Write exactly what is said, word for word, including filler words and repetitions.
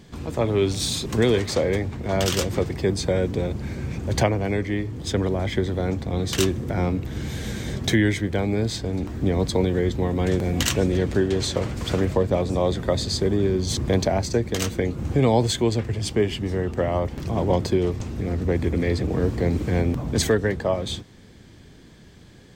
I thought it was really exciting. Uh, I thought the kids had uh, a ton of energy, similar to last year's event, honestly. Um, two years we've done this, and you know it's only raised more money than, than the year previous, so seventy-four thousand dollars across the city is fantastic, and I think you know all the schools that participated should be very proud. Uh, well, too, you know everybody did amazing work, and, and it's for a great cause.